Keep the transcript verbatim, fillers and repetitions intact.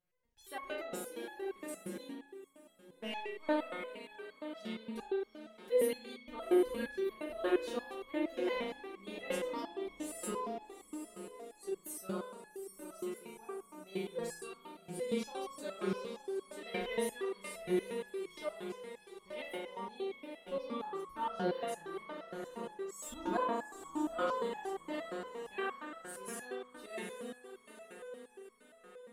Ça peut être aussi si ben voilà, j'ai des amis dans le truc qui fait plein de choses, les restaurants sont c'est ça, c'est c'est quoi, mais le ça, c'est des choses de j'ai l'impression que c'est des choses. Bref, on est toujours en tranche générationnelle, souvent en tranche générationnelle, quand c'est ça que